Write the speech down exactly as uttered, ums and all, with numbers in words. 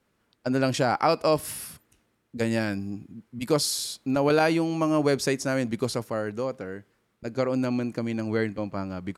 ano lang siya, out of ganyan. Because nawala yung mga websites namin because of our daughter, nagkaroon naman kami ng Weird Pampanga because